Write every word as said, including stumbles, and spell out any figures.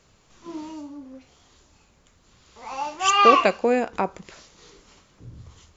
что такое апп